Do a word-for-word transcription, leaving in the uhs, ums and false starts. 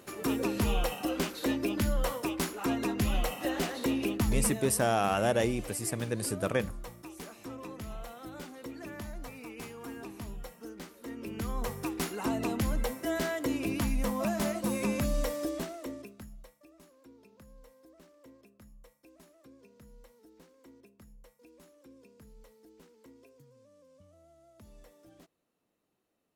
Bien, se empieza a dar ahí precisamente en ese terreno.